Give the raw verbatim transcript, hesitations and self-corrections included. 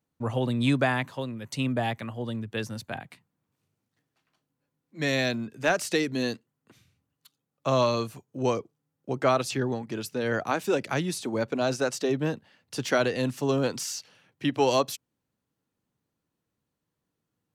we're holding you back, holding the team back, and holding the business back? Man, that statement of what what got us here won't get us there, I feel like I used to weaponize that statement to try to influence people upstream